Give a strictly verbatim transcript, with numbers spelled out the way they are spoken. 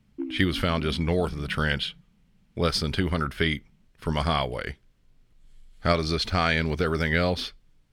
She was found just north of the trench, less than two hundred feet from a highway. How does this tie in with everything else?